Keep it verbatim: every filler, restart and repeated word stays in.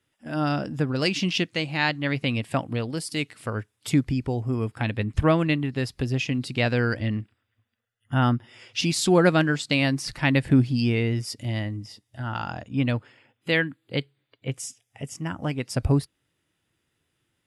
uh, the relationship they had and everything. It felt realistic for two people who have kind of been thrown into this position together, and um, she sort of understands kind of who he is, and uh, you know, they're it it's it's not like it's supposed